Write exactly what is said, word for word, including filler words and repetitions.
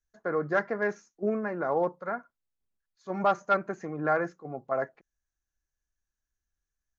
pero ya que ves una y la otra, son bastante similares como para que